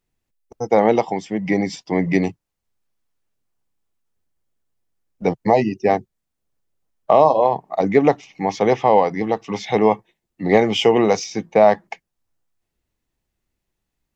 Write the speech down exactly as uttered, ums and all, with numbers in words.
هتعمل لك خمسمية جنيه ستمية جنيه. ده ميت يعني. اه اه، هتجيب لك مصاريفها وهتجيب لك فلوس حلوة بجانب الشغل الأساسي بتاعك.